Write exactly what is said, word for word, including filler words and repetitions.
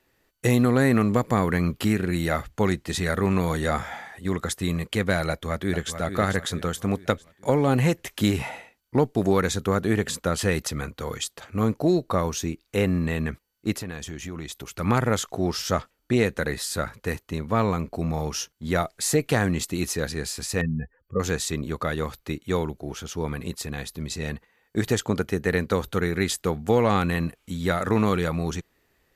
Eino Leinon Vapauden kirja, poliittisia runoja, julkaistiin keväällä tuhatyhdeksänsataakahdeksantoista, mutta ollaan hetki loppuvuodessa tuhatyhdeksänsataaseitsemäntoista, noin kuukausi ennen itsenäisyysjulistusta. Marraskuussa Pietarissa tehtiin vallankumous ja se käynnisti itse asiassa sen prosessin, joka johti joulukuussa Suomen itsenäistymiseen. Yhteiskuntatieteiden tohtori Risto Volanen ja runoilijamuusikko